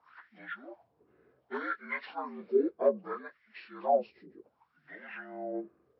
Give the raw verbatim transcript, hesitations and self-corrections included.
Bonjour. Et notre invité, Abdel, qui est là en studio. Bonjour.